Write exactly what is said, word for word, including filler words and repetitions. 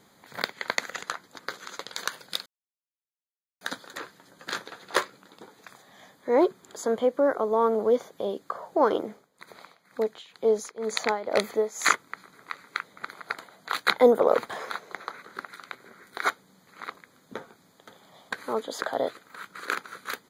Alright, some paper along with a coin, which is inside of this envelope. I'll just cut it.